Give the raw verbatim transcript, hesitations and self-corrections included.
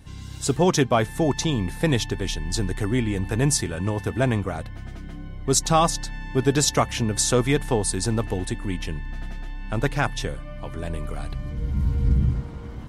supported by fourteen Finnish divisions in the Karelian Peninsula north of Leningrad, was tasked with the destruction of Soviet forces in the Baltic region and the capture of Leningrad.